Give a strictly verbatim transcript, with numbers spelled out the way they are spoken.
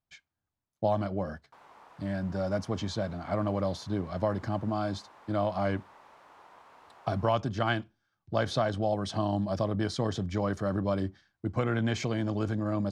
while I'm at work. And uh, that's what she said. And I don't know what else to do. I've already compromised. You know, I, I brought the giant life-size walrus home. I thought it'd be a source of joy for everybody. We put it initially in the living room as